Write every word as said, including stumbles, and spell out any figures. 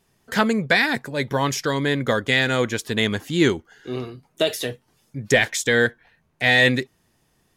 coming back, like Braun Strowman, Gargano, just to name a few. Mm. Dexter. Dexter. And